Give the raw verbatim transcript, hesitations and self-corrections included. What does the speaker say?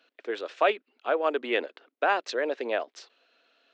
If there's a fight, I want to be in it, bats or anything else.